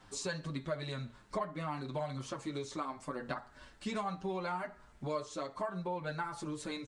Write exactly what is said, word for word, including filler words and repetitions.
sent to the pavilion, caught behind the bowling of Shafiul Islam for a duck. Kieron Pollard was uh, caught and bowled by Nasser Hussain